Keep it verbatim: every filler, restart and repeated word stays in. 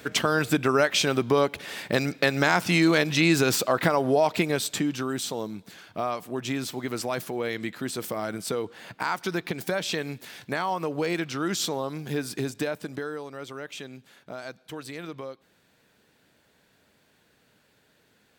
turns the direction of the book, and, and Matthew and Jesus are kind of walking us to Jerusalem, uh, where Jesus will give his life away and be crucified. And so after the confession, now on the way to Jerusalem, his, his death and burial and resurrection, uh, at, towards the end of the book,